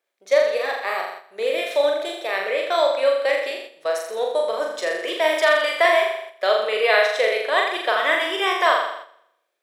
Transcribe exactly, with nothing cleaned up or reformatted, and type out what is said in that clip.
जब यह ऐप मेरे फोन के कैमरे का उपयोग करके वस्तुओं को बहुत जल्दी पहचान लेता है, तब मेरे आश्चर्य का ठिकाना नहीं रहता।